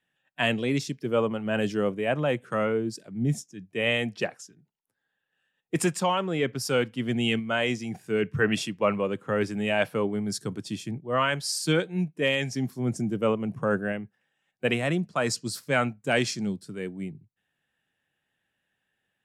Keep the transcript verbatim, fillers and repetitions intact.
and Leadership Development Manager of the Adelaide Crows, Mister Dan Jackson. It's a timely episode given the amazing third premiership won by the Crows in the A F L Women's Competition, where I am certain Dan's influence and development program that he had in place was foundational to their win.